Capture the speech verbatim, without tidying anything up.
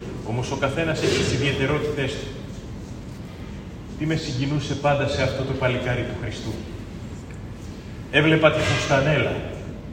Όμως ο καθένας έχει τις ιδιαιτερότητές του. Τι με συγκινούσε πάντα σε αυτό το παλικάρι του Χριστού. Έβλεπα τη φουστανέλα,